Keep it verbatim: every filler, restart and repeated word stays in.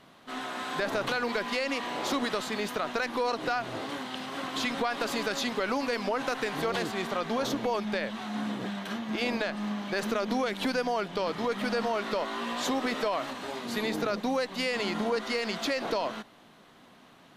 destra tre lunga tieni, subito sinistra tre corta, cinquanta sinistra cinque lunga, in molta attenzione, sinistra due su ponte, in destra due, chiude molto, due chiude molto, subito sinistra due tieni, due tieni, cento,